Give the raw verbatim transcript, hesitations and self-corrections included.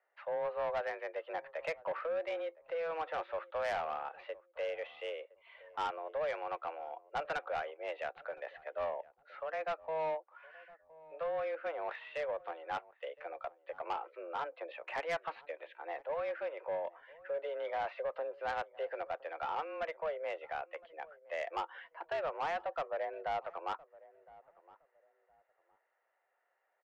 想像が全然できなくて、結構フーディニっていうもちろんソフトウェアは知っているし、あのどういうものかもなんとなくはイメージはつくんですけど、それがこうどういうふうにお仕事になっていくのかっていうか、まあなんていうんでしょう、キャリアパスっていうんですかね、どういうふうにこうフーディニが仕事につながっていくのかっていうのがあんまりこうイメージができなくて、まあ例えばマヤとかブレンダーとか、まあ